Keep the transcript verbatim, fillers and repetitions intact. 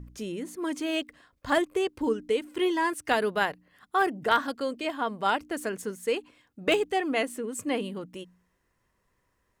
چیز مجھے ایک پھلتے پھولتے فری لانس کاروبار اور گاہکوں کے ہموار تسلسل سے بہتر محسوس نہیں ہوتی۔